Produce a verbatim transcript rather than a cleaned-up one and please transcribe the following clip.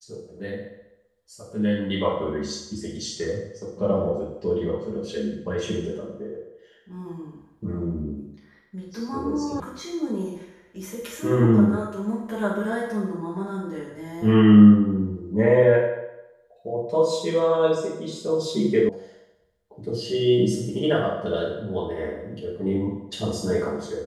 そうだね。昨年リバプール移籍して、そこからもうずっとリバプールの試合いっぱい見てたんで、うん。うん。三笘も各チームに移籍するのかなと思ったら、ブライトンのままなんだよね。うん、ねえ。今年は移籍してほしいけど、今年移籍できなかったら、もうね、逆にチャンスないかもしれない。